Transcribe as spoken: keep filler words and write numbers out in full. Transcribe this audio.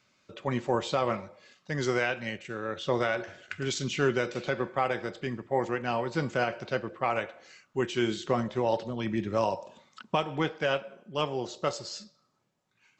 twenty-four seven, things of that nature, so that we're just ensured that the type of product that's being proposed right now is in fact the type of product which is going to ultimately be developed. But with that level of specific,